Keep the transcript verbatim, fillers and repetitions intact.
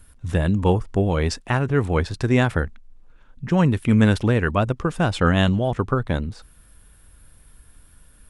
Then both boys added their voices to the effort, joined a few minutes later by the professor and Walter Perkins.